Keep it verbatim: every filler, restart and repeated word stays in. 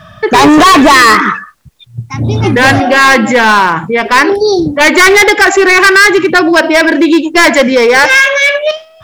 Dan gajah. Dan gajah, ya kan? Gajahnya dekat si Rehan aja kita buat ya, berdiri gigi gajah dia ya.